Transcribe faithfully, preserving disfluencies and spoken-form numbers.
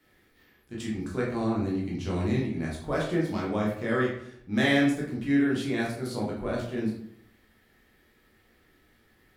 that you can click on, and then you can join in. You can ask questions. My wife, Carrie, mans the computer, and she asks us all the questions.